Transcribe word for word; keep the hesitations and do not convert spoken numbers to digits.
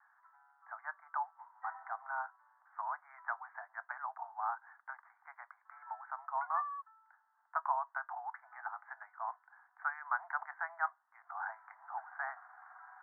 就一啲都唔敏感啦，所以就會成日俾老婆話對自己嘅 B B 冇心肝咯。不過對普遍嘅男性嚟講，最敏感嘅聲音原來係警號聲。